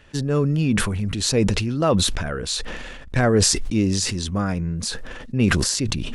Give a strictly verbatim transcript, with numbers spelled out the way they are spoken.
There's no need for him to say that he loves Paris. Paris is his mind's natal city.